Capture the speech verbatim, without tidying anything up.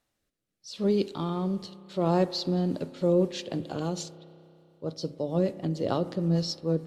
Three armed tribesmen approached and asked what the boy and the alchemist were